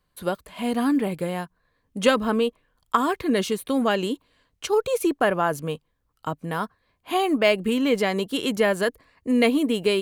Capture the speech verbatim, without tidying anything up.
اس وقت حیران رہ گیا جب ہمیں آٹھ نشستوں والی چھوٹی سی پرواز میں اپنا ہینڈ بیگ بھی لے جانے کی اجازت نہیں دی گئی۔